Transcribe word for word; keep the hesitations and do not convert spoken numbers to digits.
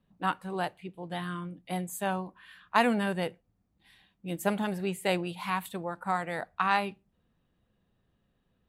not to let people down. And so I don't know that, you know, sometimes we say we have to work harder. I